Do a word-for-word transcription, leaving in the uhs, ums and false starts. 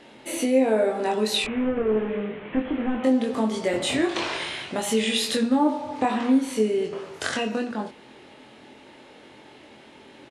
C'est, euh, on a reçu une petite vingtaine de candidatures. Ben, c'est justement parmi ces très bonnes candidatures